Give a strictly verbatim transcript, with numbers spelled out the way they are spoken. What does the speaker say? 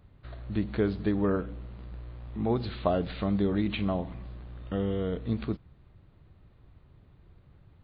because they were modified from the original uh, input